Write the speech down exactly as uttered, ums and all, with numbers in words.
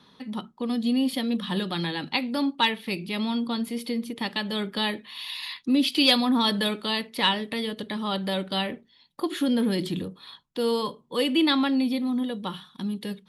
ভা- কোনো জিনিস আমি ভালো বানালাম, একদম পারফেক্ট, যেমন কনসিস্টেন্সি থাকা দরকার, মিষ্টি যেমন হওয়ার দরকার, চালটা যতটা হওয়ার দরকার, খুব সুন্দর হয়েছিল। তো ওই দিন আমার নিজের মনে হলো, বাহ, আমি তো